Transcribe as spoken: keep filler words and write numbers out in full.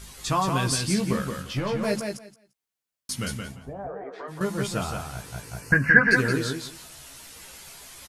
Thomas Huber, Joe Metzman, Riverside, contributors.